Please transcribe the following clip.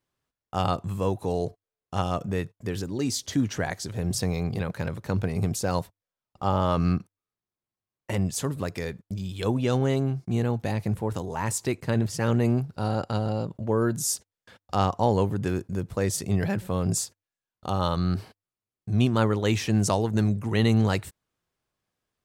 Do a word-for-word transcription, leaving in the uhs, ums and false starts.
uh, vocal. Uh, that there's at least two tracks of him singing, you know, kind of accompanying himself, um, and sort of like a yo-yoing, you know, back and forth, elastic kind of sounding uh, uh, words uh, all over the the place in your headphones. Um, Meet My Relations, all of them grinning like